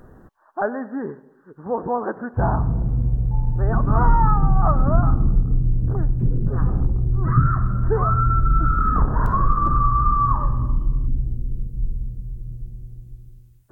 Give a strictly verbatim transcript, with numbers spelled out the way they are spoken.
Allez-y, je vous rejoindrai plus tard. Merde.